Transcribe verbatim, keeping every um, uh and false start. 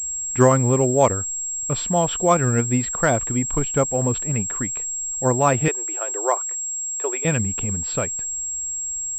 Drawing little water, a small squadron of these craft could be pushed up almost any creek, or lie hidden behind a rock, till the enemy came in sight.